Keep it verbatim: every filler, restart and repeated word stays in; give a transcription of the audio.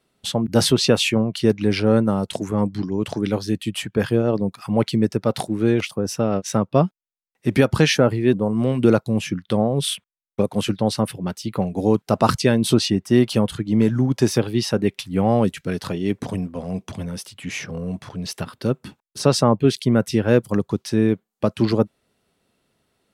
ensemble d'associations qui aident les jeunes à trouver un boulot, trouver leurs études supérieures. Donc, à moi qui ne m'étais pas trouvé, je trouvais ça sympa. Et puis après, je suis arrivé dans le monde de la consultance. La consultance informatique, en gros, tu appartiens à une société qui, entre guillemets, loue tes services à des clients et tu peux aller travailler pour une banque, pour une institution, pour une start-up. Ça, c'est un peu ce qui m'attirait pour le côté pas toujours être